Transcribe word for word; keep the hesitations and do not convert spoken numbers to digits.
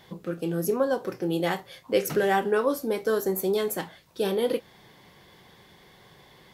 porque nos dimos la oportunidad de explorar nuevos métodos de enseñanza que han enriquecido